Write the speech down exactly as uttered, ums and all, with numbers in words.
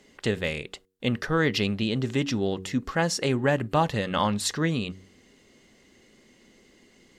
Activate, encouraging the individual to press a red button on screen.